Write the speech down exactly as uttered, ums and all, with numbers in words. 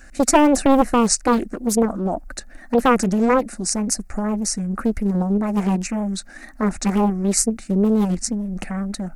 She turned through the first gate that was not locked, and felt a delightful sense of privacy in creeping along by the hedgerows after her recent humiliating encounter.